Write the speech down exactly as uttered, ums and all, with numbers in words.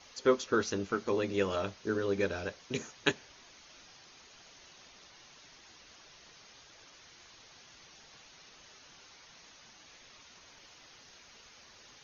spokesperson for Caligula. You're really good at it.